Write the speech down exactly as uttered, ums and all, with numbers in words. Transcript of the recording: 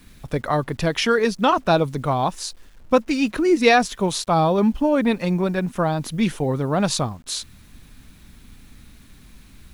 Gothic architecture is not that of the Goths, but the ecclesiastical style employed in England and France before the Renaissance.